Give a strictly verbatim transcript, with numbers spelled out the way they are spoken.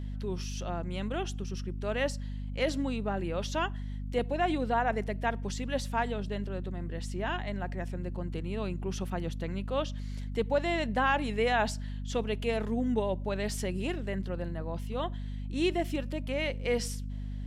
tus uh, miembros, tus suscriptores, es muy valiosa. Te puede ayudar a detectar posibles fallos dentro de tu membresía en la creación de contenido o incluso fallos técnicos. Te puede dar ideas sobre qué rumbo puedes seguir dentro del negocio y decirte que es